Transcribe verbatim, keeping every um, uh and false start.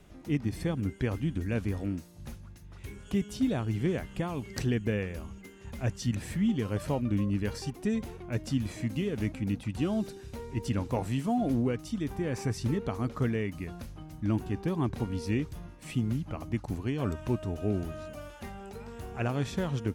et des fermes perdues de l'Aveyron. Qu'est-il arrivé à Karl Kléber ? A-t-il fui les réformes de l'université ? A-t-il fugué avec une étudiante ? Est-il encore vivant ou a-t-il été assassiné par un collègue ? L'enquêteur improvisé finit par découvrir le poteau rose. À la recherche de